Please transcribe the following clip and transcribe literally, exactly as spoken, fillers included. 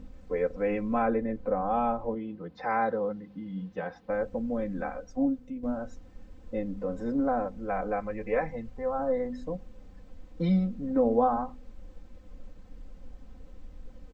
fue re mal en el trabajo y lo echaron y ya está como en las últimas. Entonces la, la, la mayoría de gente va a eso y no va